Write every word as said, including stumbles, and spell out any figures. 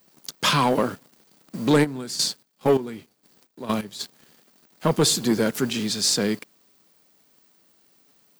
power, blameless, holy lives. Help us to do that for Jesus' sake.